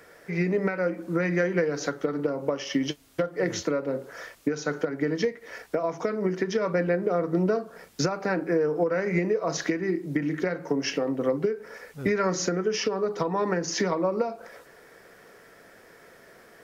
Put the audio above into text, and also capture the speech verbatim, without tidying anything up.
Yeni mera ve yayla yasakları da başlayacak. Ekstradan yasaklar gelecek. Ve Afgan mülteci haberlerinin ardından zaten e, oraya yeni askeri birlikler konuşlandırıldı. Evet. İran sınırı şu anda tamamen SİHA'larla